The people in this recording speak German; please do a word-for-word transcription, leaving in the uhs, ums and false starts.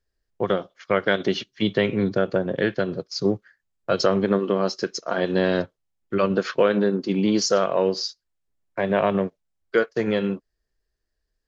Oder Frage an dich, wie denken da deine Eltern dazu? Also angenommen, du hast jetzt eine blonde Freundin, die Lisa aus, keine Ahnung, Göttingen,